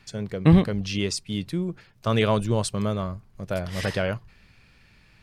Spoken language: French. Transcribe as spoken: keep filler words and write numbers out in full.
comme, mm-hmm. comme G S P et tout. T'en es rendu en ce moment dans, dans, ta, dans ta carrière?